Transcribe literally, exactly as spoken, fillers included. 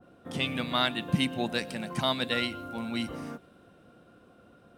kingdom-minded people that can accommodate when we